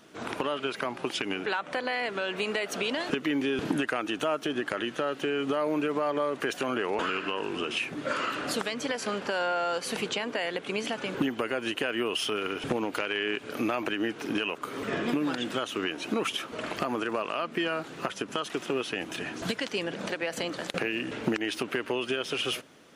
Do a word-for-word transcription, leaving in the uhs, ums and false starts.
Curajele cam puține. Laptele îl vindeți bine? Depinde de cantitate, de calitate, dar undeva la peste un leu, un leu douăzeci. Subvențiile sunt uh, suficiente? Le primiți la timp? Din păcate, chiar eu sunt unul care n-am primit deloc. Nu mi-a intrat subvenții. Nu știu. Am întrebat la APIA, așteptați că trebuie să intre. De cât timp trebuia să intre? Păi, ministrul pe post de asta și